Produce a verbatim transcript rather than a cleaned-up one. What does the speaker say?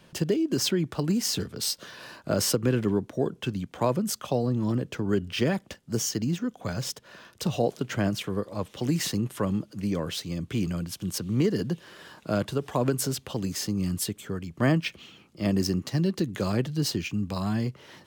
Today, the Surrey Police Service uh, submitted a report to the province calling on it to reject the city's request to halt the transfer of policing from the R C M P. Now, it has been submitted uh, to the province's policing and security branch and is intended to guide a decision by